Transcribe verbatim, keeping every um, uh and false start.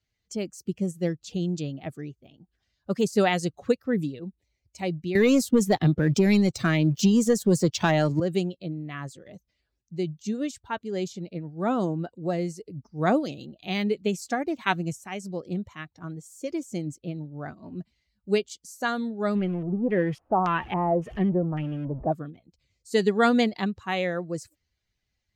because they're changing everything. Okay, so as a quick review, Tiberius was the emperor during the time Jesus was a child living in Nazareth. The Jewish population in Rome was growing, and they started having a sizable impact on the citizens in Rome, which some Roman leaders saw as undermining the government. So the Roman Empire was